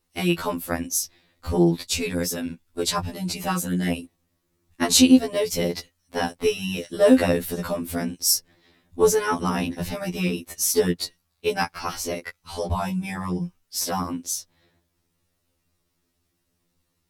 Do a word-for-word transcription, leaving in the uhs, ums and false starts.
a conference called Tudorism, which happened in two thousand eight. And she even noted that the logo for the conference was an outline of Henry the Eighth stood in that classic Holbein mural stance.